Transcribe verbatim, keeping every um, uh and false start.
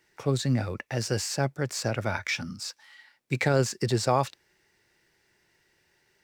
closing out as a separate set of actions, because it is often